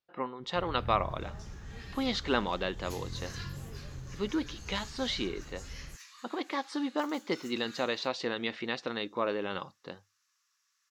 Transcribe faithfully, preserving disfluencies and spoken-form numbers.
pronunciare una parola. Poi esclamò ad alta voce: voi due chi cazzo siete? Ma come cazzo vi permettete di lanciare sassi alla mia finestra nel cuore della notte?